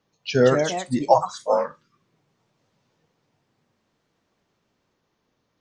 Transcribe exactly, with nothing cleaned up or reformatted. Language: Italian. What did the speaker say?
Church, Church di Oxford.